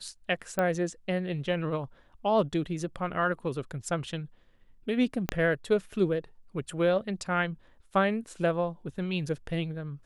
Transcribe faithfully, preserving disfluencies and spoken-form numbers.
exercises, and, in general, all duties upon articles of consumption, may be compared to a fluid, which will, in time, find its level with the means of paying them.